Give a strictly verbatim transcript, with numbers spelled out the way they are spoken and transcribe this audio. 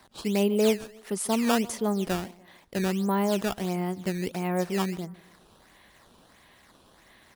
He may live for some months longer in a milder air than the air of London.